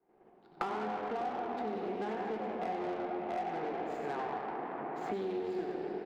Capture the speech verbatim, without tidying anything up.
On flight to United Arab Emirates now. See you soon.